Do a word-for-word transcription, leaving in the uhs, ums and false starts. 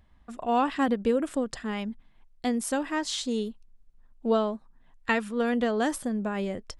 We've all had a beautiful time, and so has she. Well, I've learned a lesson by it.